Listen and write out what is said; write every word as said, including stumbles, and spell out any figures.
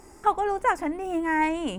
เขาก็รู้จักฉันดีไง